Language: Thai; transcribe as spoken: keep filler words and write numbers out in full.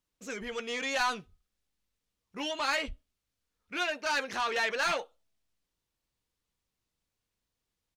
สื่อพิมพ์วันนี้หรือยังรู้ไหมเรื่องกลายเป็นข่าวใหญ่ไปแล้ว